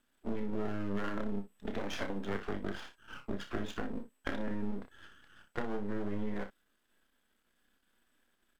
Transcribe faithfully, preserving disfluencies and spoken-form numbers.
we were um, negotiating directly with, with Brisbane, and they were really uh,